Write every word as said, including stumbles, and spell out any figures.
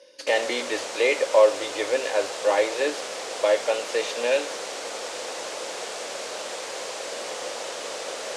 can be displayed or be given as prizes by concessionaires